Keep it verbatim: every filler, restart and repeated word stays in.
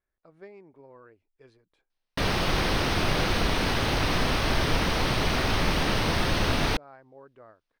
A vainglory, is it? Sky more dark.